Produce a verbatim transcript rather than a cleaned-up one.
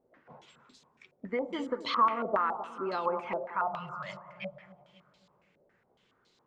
This is the power box we always have problems with.